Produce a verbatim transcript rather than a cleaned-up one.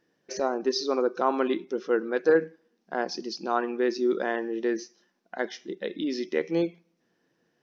and this is one of the commonly preferred method as it is non-invasive and it is actually an easy technique.